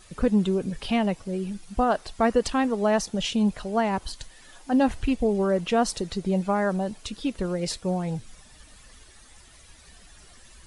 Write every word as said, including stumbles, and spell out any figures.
I couldn't do it mechanically, but by the time the last machine collapsed, enough people were adjusted to the environment to keep the race going.